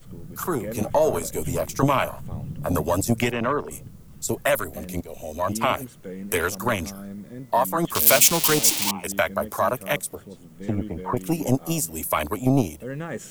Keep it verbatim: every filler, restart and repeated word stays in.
Crew can always go the extra mile, and the ones who get in early, so everyone can go home on time. There's Grainger, offering professional-grade supplies backed by product experts, so you can quickly and easily find what you need.